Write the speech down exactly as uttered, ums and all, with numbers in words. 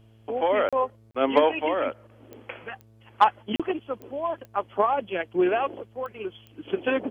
For people, it. Then vote for it. Uh, you can support a project without supporting the specific